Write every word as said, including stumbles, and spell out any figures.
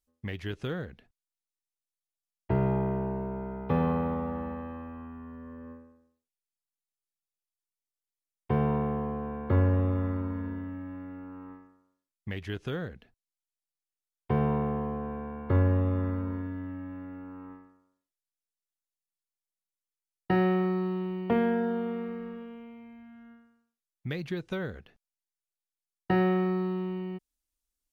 major third. Major third. Major third.